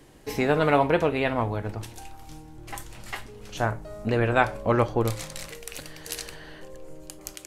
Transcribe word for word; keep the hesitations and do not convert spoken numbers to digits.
¿Dónde me lo compré? Porque ya no me acuerdo. O sea, de verdad, os lo juro.